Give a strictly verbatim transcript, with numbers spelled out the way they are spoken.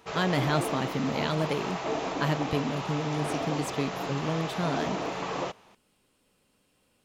I'm a housewife in reality. I haven't been working in the music industry for a long time.